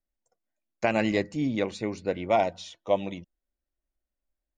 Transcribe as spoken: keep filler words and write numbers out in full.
Tant el llatí i els seus derivats com l'idioma